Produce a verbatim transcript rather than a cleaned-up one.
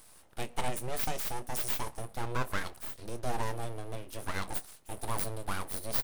É três mil seiscentos e setenta e uma vagas, liderando em número de vagas entre as unidades de